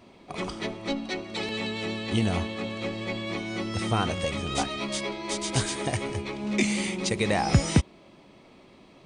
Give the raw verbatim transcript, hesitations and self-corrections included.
You know, the finer things in life. Check it out.